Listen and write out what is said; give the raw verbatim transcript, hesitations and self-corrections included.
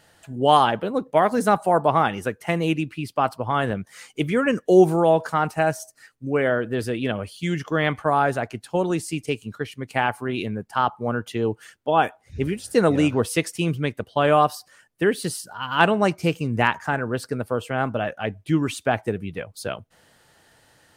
why. But look, Barkley's not far behind. He's like ten A D P spots behind him. If you're in an overall contest where there's a, you know, a huge grand prize, I could totally see taking Christian McCaffrey in the top one or two. But if you're just in a yeah. league where six teams make the playoffs, there's just, I don't like taking that kind of risk in the first round, but I, I do respect it if you do. So